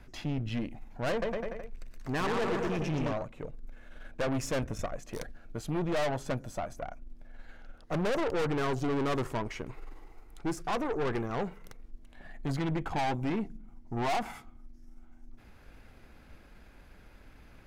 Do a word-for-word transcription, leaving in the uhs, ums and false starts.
T G, right? Now we have the T G molecule that we synthesized here. The smoothie R will synthesize that. Another organelle is doing another function. This other organelle is going to be called the rough